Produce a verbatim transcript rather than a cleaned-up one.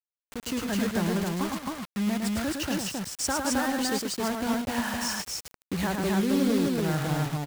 for two hundred dollars. Next purchase, South Matters is Park on Pass. We have the Lulu in our home.